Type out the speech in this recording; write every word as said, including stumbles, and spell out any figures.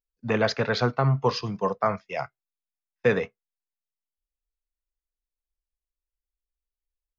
de las que resaltan por su importancia. Cd.